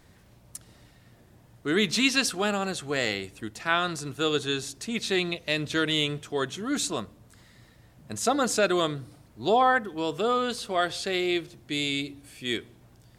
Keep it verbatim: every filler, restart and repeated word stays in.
We read, Jesus went on his way through towns and villages, teaching and journeying toward Jerusalem. And someone said to him, Lord, will those who are saved be few?